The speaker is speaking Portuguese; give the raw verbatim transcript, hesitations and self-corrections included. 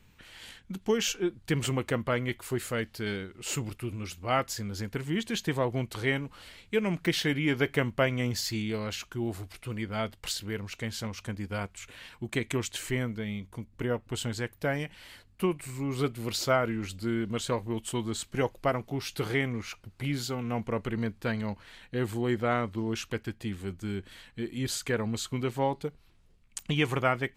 Depois temos uma campanha que foi feita sobretudo nos debates e nas entrevistas, teve algum terreno. Eu não me queixaria da campanha em si, eu acho que houve oportunidade de percebermos quem são os candidatos, o que é que eles defendem, com que preocupações é que têm. Todos os adversários de Marcelo Rebelo de Sousa se preocuparam com os terrenos que pisam, não propriamente tenham a veleidade ou a expectativa de ir sequer a uma segunda volta. E a verdade é que